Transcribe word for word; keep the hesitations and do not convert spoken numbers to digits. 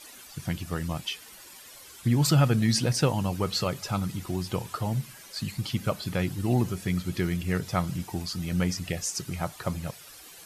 So thank you very much. We also have a newsletter on our website, talent equals dot com, so you can keep up to date with all of the things we're doing here at Talent Equals and the amazing guests that we have coming up.